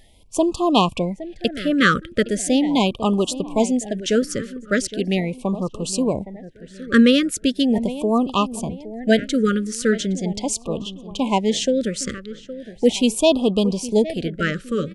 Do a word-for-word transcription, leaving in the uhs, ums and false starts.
Some time after, it came out that the same night on which the presence of Joseph rescued Mary from her pursuer, a man speaking with a foreign accent went to one of the surgeons in Testbridge to have his shoulder set, which he said had been dislocated by a fall.